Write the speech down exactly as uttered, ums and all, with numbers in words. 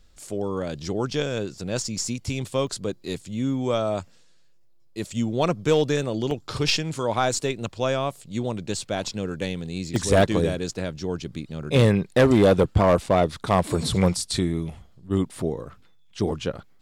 for uh, Georgia. It's an S E C team, folks, but if you uh, if you want to build in a little cushion for Ohio State in the playoff, you want to dispatch Notre Dame, and the easiest exactly. way to do that is to have Georgia beat Notre Dame. And every other Power Five conference wants to root for Georgia.